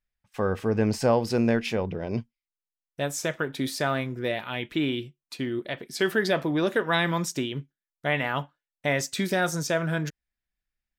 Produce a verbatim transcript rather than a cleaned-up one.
for, for themselves and their children. That's separate to selling their I P to Epic. So, for example, we look at Rime on Steam right now, has two thousand seven hundred